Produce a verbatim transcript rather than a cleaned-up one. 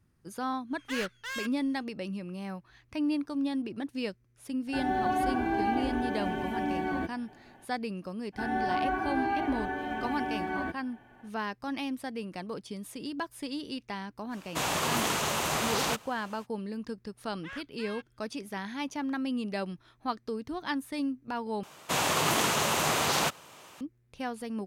Do mất việc, bệnh nhân đang bị bệnh hiểm nghèo, thanh niên công nhân bị mất việc, sinh viên, học sinh, thiếu niên nhi đồng có hoàn cảnh khó khăn, gia đình có người thân là ép không, ép một có hoàn cảnh khó khăn và con em gia đình cán bộ chiến sĩ, bác sĩ, y tá có hoàn cảnh khó khăn. Mỗi túi quà bao gồm lương thực thực phẩm thiết yếu có trị giá hai trăm năm mươi nghìn đồng hoặc túi thuốc an sinh bao gồm theo danh mục